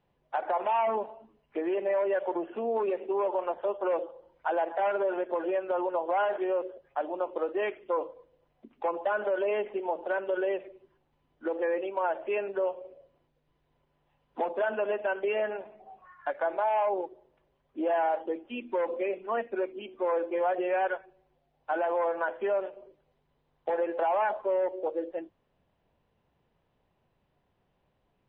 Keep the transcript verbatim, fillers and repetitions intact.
A Kamau, que viene hoy a Curuzú y estuvo con nosotros a la tarde recorriendo algunos barrios, algunos proyectos, contándoles y mostrándoles lo que venimos haciendo, mostrándole también a Kamau y a su equipo, que es nuestro equipo el que va a llegar a la gobernación, por el trabajo, por el sentido